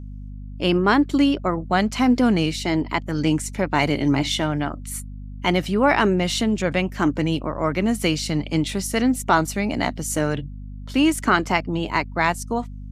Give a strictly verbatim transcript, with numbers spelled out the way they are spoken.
a monthly or one-time donation at the links provided in my show notes. And if you are a mission-driven company or organization interested in sponsoring an episode, please contact me at gradschool